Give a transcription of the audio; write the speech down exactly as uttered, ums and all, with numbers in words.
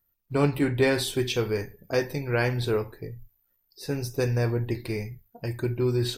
Don't you dare switch away. I think rhymes are okay. Since they never decay, I could do this